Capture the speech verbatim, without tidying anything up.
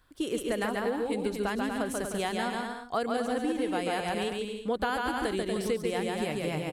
کی اصطلاح کو ہندوستانی فلسفیانہ اور مذہبی روایات میں متعدد طریقوں سے بیان کیا گیا ہے۔